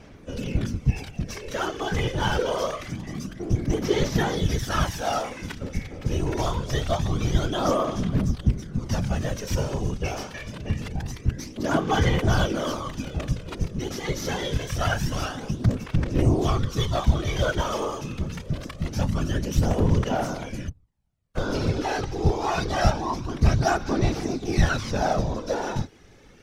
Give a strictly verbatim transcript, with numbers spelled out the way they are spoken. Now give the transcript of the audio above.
Jambo ninalo nitesha hivi sasa ni uamuzi kwa kuniona, utafanyaje Sauda? Jambo ninalo nitesha hivi sasa ni uamuzi kwa kuniona, utafanyaje Sauda? Nimekuona kutaka kunifikia Sauda.